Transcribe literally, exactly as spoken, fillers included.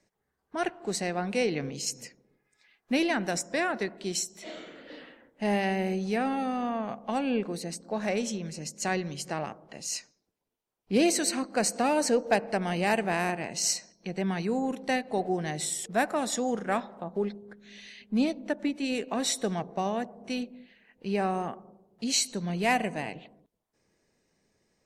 Markuse evangeeliumist, neljandast peatükist ja algusest kohe esimesest salmist alates. Jeesus hakkas taas õpetama järve ääres ja tema juurde kogunes väga suur rahva hulk, nii et ta pidi astuma paati ja istuma järvel.